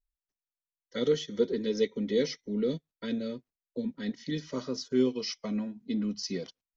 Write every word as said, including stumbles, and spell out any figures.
Dadurch wird in der Sekundärspule eine um ein Vielfaches höhere Spannung induziert.